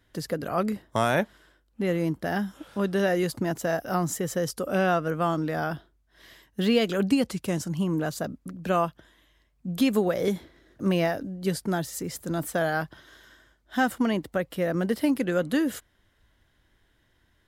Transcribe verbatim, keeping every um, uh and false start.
drag. Nej. Det är det ju inte. Och det där just med att så här, anse sig stå över vanliga regler. Och det tycker jag är en sån himla så här, bra giveaway med just narcissisterna. Att så här, här får man inte parkera, men det tänker du att du